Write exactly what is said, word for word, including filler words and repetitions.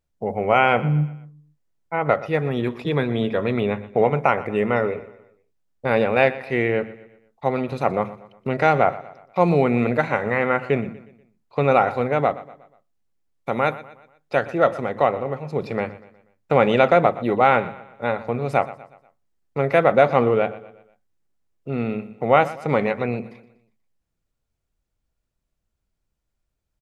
โหผมว่าถ้าแบบเทียบในยุคที่มันมีกับไม่มีนะผมว่ามันต่างกันเยอะมากเลยอ่าอย่างแรกคือพอมันมีโทรศัพท์เนาะมันก็แบบข้อมูลมันก็หาง่ายมากขึ้นคนหลายๆคนก็แบบสามารถจากที่แบบสมัยก่อนเราต้องไปห้องสมุดใช่ไหมสมัยนี้เราก็แบบอยู่บ้านอ่าค้นโทรศัพท์มันก็แบบได้ความรู้แล้วอืมผมว่าสมัยเนี้ยมัน